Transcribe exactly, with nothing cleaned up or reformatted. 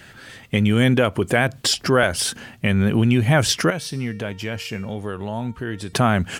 And you end up with that stress. And when you have stress in your digestion over long periods of time,